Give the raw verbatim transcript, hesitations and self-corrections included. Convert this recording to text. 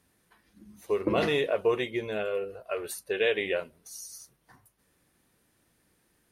For many Aboriginal Australians.